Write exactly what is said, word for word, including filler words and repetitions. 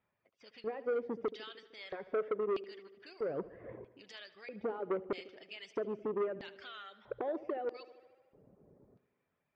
So congratulations to Jonathan, our social media guru. You've done a great job with it. Again, it's W C B M dot com. Also,